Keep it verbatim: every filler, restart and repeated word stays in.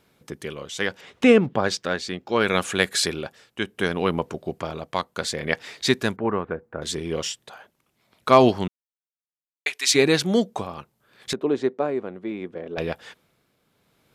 tiloissa ja tempaistaisiin koiran fleksillä tyttöjen uimapuku päällä pakkaseen ja sitten pudotettaisiin jostain. Kauhun ehtisi edes mukaan. Se tulisi päivän viiveellä ja